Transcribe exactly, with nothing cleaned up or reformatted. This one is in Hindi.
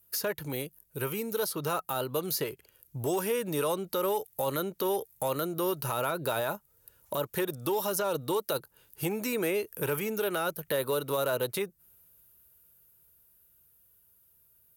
इकसठ में रवींद्र सुधा एल्बम से बोहे निरंतरो अनंतो आनंदो धारा गाया और फिर दो हज़ार दो तक हिंदी में रवींद्रनाथ टैगोर द्वारा रचित